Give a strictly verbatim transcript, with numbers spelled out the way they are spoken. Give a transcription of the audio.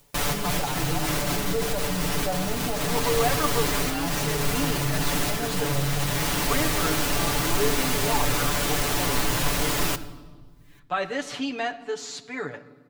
Whoever believes in me, as Jesus said, rivers of living water will flow. By this he meant the Spirit,